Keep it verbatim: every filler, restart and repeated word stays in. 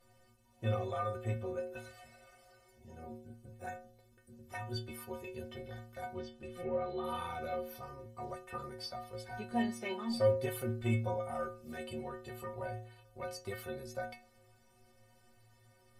you know, a lot of the people that, you know, that that was before the internet. That was before a lot of um, electronic stuff was happening. You couldn't stay home. So different people are making work different way. What's different is like